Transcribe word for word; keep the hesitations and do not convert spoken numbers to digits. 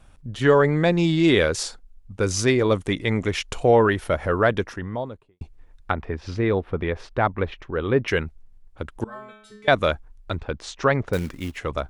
During many years, the zeal of the English Tory for hereditary monarchy and his zeal for the established religion had grown together and had strengthened each other.